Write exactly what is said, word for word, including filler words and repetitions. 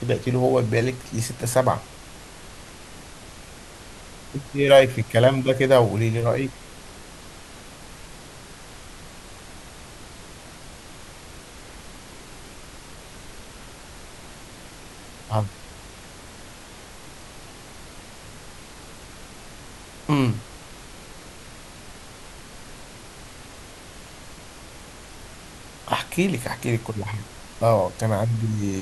يبقى كيلو هو بيالك ليه ستة سبعة. انت ايه رأيك في الكلام ده كده؟ وقولي لي رأيك. اه. امم. احكي لك احكي لك كل حاجة. اه كان عندي